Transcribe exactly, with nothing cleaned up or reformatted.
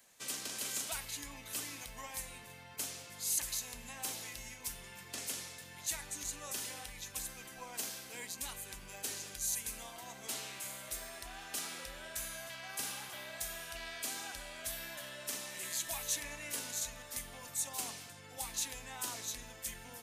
Vacuum clean a brain, suction every human. Rejectors look at each whispered word. There is nothing that isn't seen or heard. He's watching in to see the people talk, watching out to see the people